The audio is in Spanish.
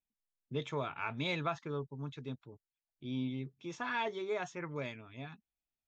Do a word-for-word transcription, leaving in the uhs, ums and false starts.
De hecho, a- amé el básquetbol por mucho tiempo y quizás llegué a ser bueno, ¿ya?